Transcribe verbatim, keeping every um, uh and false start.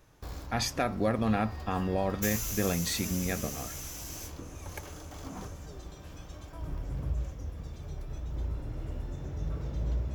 Ha estat guardonat amb l'Orde de la Insígnia d'Honor.